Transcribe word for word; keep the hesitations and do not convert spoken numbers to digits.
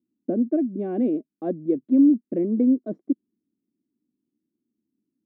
तन्त्रज्ञाने अद्य किं ट्रेण्डिङ्ग् अस्ति?